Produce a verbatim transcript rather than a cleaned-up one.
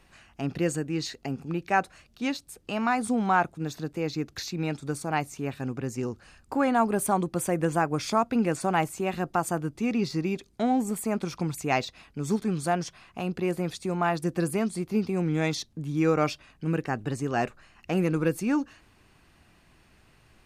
A empresa diz em comunicado que este é mais um marco na estratégia de crescimento da Sonai Sierra no Brasil. Com a inauguração do Passeio das Águas Shopping, a Sonai Sierra passa a deter e gerir onze centros comerciais. Nos últimos anos, a empresa investiu mais de trezentos e trinta e um milhões de euros no mercado brasileiro. Ainda no Brasil,